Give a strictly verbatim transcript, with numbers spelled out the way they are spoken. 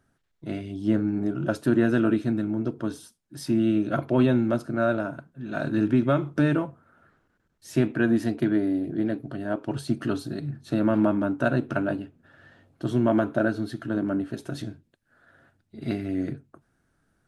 Eh, y en las teorías del origen del mundo, pues sí apoyan más que nada la, la del Big Bang, pero siempre dicen que ve- viene acompañada por ciclos, de- se llaman Mamantara y Pralaya. Entonces un Mamantara es un ciclo de manifestación. Eh,